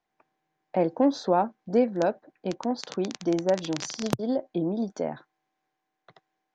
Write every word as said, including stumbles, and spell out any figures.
Elle conçoit, développe et construit des avions civils et militaires.